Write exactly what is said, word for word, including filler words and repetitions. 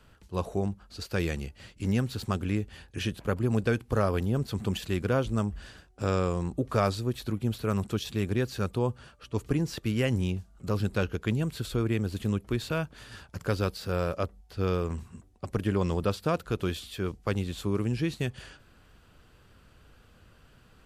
плохом состоянии. И немцы смогли решить эту проблему и дают право немцам, в том числе и гражданам, э, указывать другим странам, в том числе и Греции, на то, что, в принципе, и они должны так же, как и немцы в свое время, затянуть пояса, отказаться от э, определенного достатка, то есть понизить свой уровень жизни,